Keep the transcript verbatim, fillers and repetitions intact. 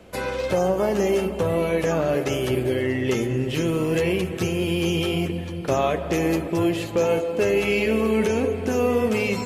கவலைப்படாதீர்கள் என்றுரைத்தீர், காட்டு புஷ்பத்தை